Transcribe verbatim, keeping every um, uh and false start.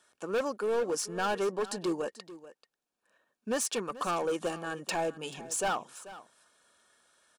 The little girl was not able to do it. Mister Macaulay then untied me himself.